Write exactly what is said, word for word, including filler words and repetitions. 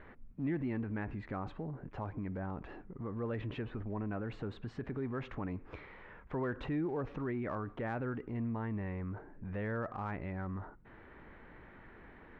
near the end of Matthew's Gospel, talking about relationships with one another. So specifically verse twenty, "For where two or three are gathered in my name, there I am